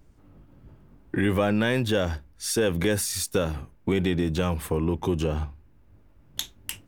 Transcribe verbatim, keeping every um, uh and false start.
River Niger sef get sister wey dey dey jam for Lokoja.